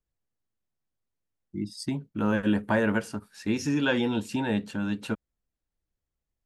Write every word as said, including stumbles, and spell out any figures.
Sí, sí, lo del Spider-Verse. Sí, sí, sí, la vi en el cine, de hecho. De hecho,